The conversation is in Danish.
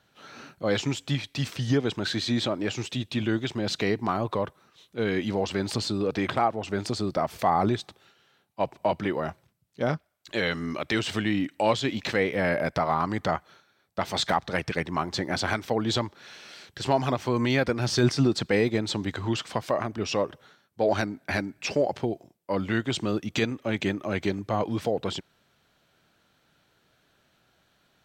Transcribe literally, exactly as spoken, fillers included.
Og jeg synes, de, de fire, hvis man skal sige sådan, jeg synes, de, de lykkes med at skabe meget godt øh, i vores venstre side. Og det er klart vores venstre side, der er farligst, op, oplever jeg. Ja. Øhm, og det er jo selvfølgelig også i kvæg af, af Daramy, der, der får skabt rigtig, rigtig mange ting. Altså han får ligesom, det er som om han har fået mere af den her selvtillid tilbage igen, som vi kan huske fra før han blev solgt, hvor han, han tror på at lykkes med igen og igen og igen, bare udfordre sin